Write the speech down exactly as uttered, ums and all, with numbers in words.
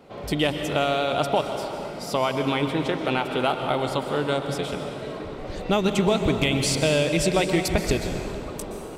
to get uh, a spot. So I did my internship, and after that I was offered a position. Now that you work with games, uh, is it like you expected?